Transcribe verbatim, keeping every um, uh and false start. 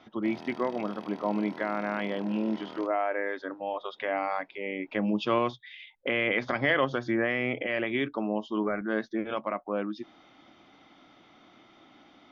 turístico como en República Dominicana y hay muchos lugares hermosos que, ha- que, que muchos eh, extranjeros deciden elegir como su lugar de destino para poder visitar